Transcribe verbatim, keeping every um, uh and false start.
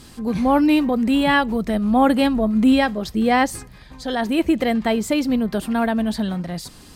Good morning, buen día, guten morgen, buen día, bos días. Son las diez y treinta y seis minutos, una hora menos en Londres.